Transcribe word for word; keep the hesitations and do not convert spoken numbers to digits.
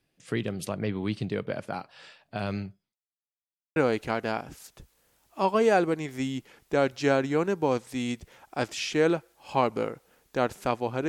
freedoms, like maybe we can do a bit of that. Um, ارائه کرده است. آقای البنیزی در جریان بازدید از شل هاربر در سواحل